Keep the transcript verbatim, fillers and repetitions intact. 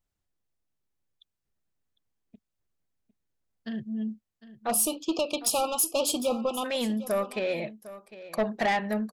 Mm-mm. Ho sentito che c'è una specie di abbonamento che comprende un